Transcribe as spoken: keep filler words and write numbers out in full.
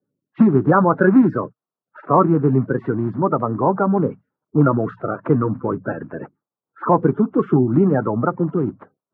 Ci vediamo a Treviso. Storie dell'impressionismo da Van Gogh a Monet. Una mostra che non puoi perdere. Scopri tutto su lineadombra punto it.